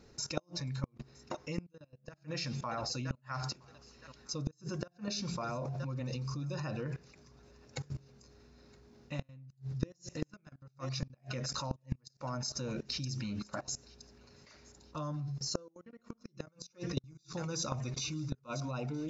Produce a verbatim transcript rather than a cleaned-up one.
skeleton code in the definition file so you don't have to. So this is a definition file, and we're going to include the header. And this is a member function that gets called in response to keys being pressed. Um, so we're going to quickly demonstrate the usefulness of the QDebug library